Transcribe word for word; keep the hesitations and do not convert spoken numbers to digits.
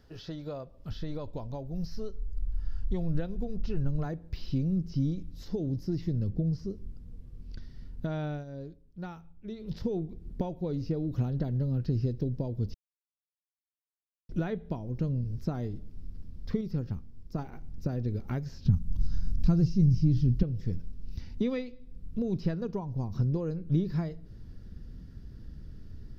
是一个是一个广告公司，用人工智能来评级错误资讯的公司。呃，那利错误包括一些乌克兰战争啊，这些都包括，来保证在推特上，在在这个 X 上，它的信息是正确的。因为目前的状况，很多人离开